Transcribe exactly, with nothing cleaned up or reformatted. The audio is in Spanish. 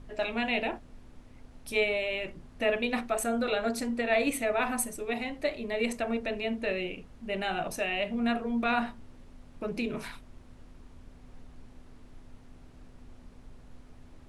de tal manera que terminas pasando la noche entera ahí, se baja, se sube gente y nadie está muy pendiente de, de nada. O sea, es una rumba continua.